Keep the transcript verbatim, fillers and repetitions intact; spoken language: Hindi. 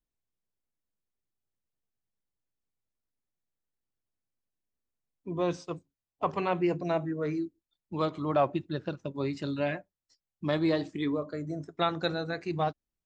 बस अब अपना भी अपना भी वही वर्कलोड, ऑफिस प्रेशर सब वही चल रहा है। मैं भी आज फ्री हुआ, कई दिन से प्लान कर रहा था कि बात